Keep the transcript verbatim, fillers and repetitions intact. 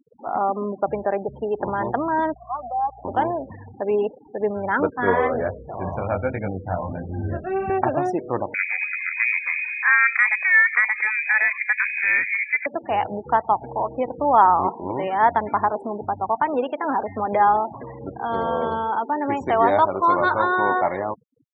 um, buka pintu rezeki teman-teman, sahabat, itu kan lebih lebih menyenangkan. Betul ya. Jadi salah satu dengan usaha online. Mm-hmm. Apa sih produk? Itu kayak buka toko virtual mm-hmm. gitu ya, tanpa harus membuka toko kan, jadi kita nggak harus modal uh, apa namanya sewa ya, toko, sewa toko karyawan.